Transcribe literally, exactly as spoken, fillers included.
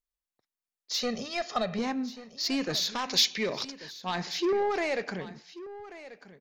Tsjin ien fan de beammen siet in swarte spjocht mei in fjoerreade kruon.